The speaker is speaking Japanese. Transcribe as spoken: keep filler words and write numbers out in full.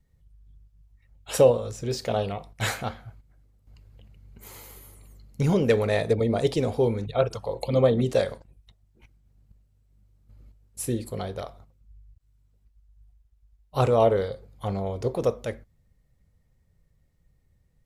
そう、するしかないな。日本でもね、でも今駅のホームにあるとこ、この前見たよ。ついこの間。あるある。あの、どこだったっけ？